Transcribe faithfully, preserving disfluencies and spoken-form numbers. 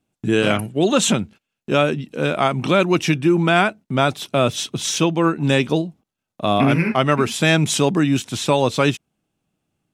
Yeah. Well, listen, uh, uh, I'm glad what you do, Matt. Matt's uh, Silbernagel. Uh, mm-hmm. I, I remember Sam Silber used to sell us ice